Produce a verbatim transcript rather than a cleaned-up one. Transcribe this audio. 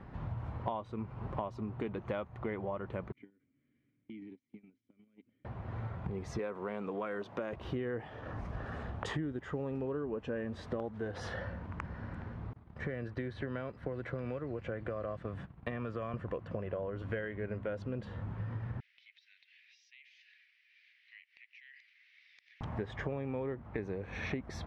awesome, awesome, good to depth, great water temperature, easy to see in the sunlight. And you can see I've ran the wires back here to the trolling motor, which I installed this transducer mount for the trolling motor, which I got off of Amazon for about twenty dollars. Very good investment. Keeps it safe, great picture. This trolling motor is a Sheik's